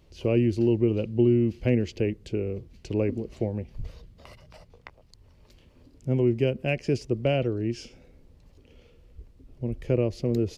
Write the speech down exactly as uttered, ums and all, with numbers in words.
So I use a little bit of that blue painter's tape to, to label it for me. Now that we've got access to the batteries, I want to cut off some of this